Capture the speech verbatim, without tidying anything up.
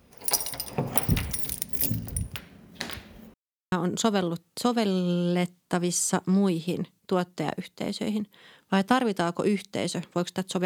On sovellettavissa muihin tuottajayhteisöihin vai tarvitaanko yhteisö? Voiko tätä soveltaa